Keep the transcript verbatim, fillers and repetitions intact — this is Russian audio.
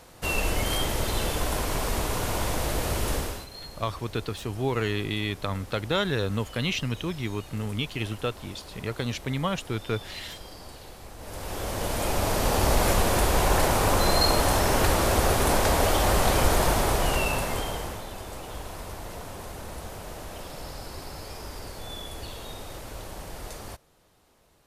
ах, вот это все воры и там так далее, но в конечном итоге вот, ну, некий результат есть. Я, конечно, понимаю, что это